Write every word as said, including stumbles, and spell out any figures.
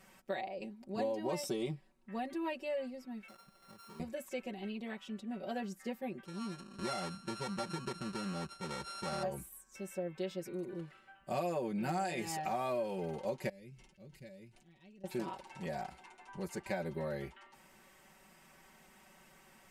spray. When well, do we'll I, see. When do I get to use my phone? Move the stick in any direction to move. Oh, there's different games. Yeah, there's a bunch of different game modes for this. So. That's to serve dishes. Ooh, ooh. Oh, nice. Yeah. Oh, okay. Okay. All right, I get to stop. Yeah. What's the category?